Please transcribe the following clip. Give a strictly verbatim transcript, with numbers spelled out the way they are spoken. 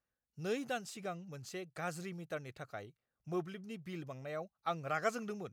नै दान सिगां मोनसे गाज्रि मिटारनि थाखाय मोब्लिबनि बिल बांनायाव आं रागा जोंदोंमोन।